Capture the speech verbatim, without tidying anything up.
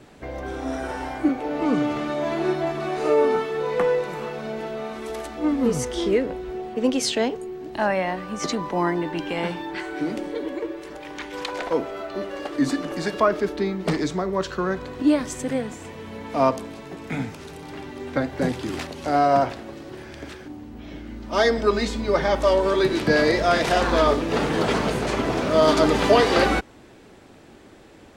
He's cute. You think he's straight? Oh, yeah. He's too boring to be gay. Oh, is it is it five fifteen? Is my watch correct? Yes, it is. Uh, thank, thank you. Uh, I am releasing you a half hour early today. I have a, uh, an appointment.